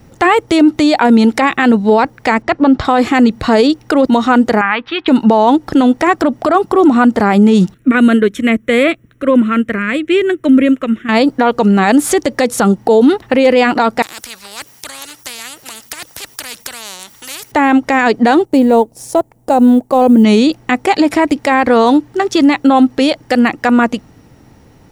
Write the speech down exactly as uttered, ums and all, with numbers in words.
តែទាមទារឲ្យមានការអនុវត្តការកាត់បន្ថយហានិភ័យគ្រោះមហន្តរាយជាចម្បងក្នុងការគ្រប់គ្រងគ្រោះមហន្តរាយនេះបើមិនដូច្នេះទេគ្រោះមហន្តរាយវានឹងគំរាមកំហែងដល់កំណើនសេដ្ឋកិច្ចសង្គមរារាំងដល់ការអភិវឌ្ឍព្រមទាំងបង្កើតភាពក្រីក្រនេះតាមការឲ្យដឹងពីលោកសុតកឹមកុលមនីអគ្គលេខាធិការរងនិងជាអ្នកនាំពាក្យគណៈកម្មាធិ